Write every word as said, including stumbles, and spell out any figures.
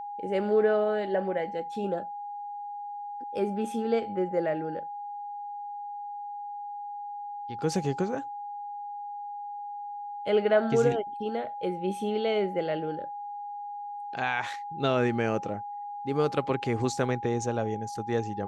Ese muro de la muralla china es visible desde la luna. ¿Qué cosa? ¿Qué cosa? El Gran ¿Qué Muro sí? de China es visible desde la luna. Ah, no, dime otra. Dime otra porque justamente esa la vi en estos días y ya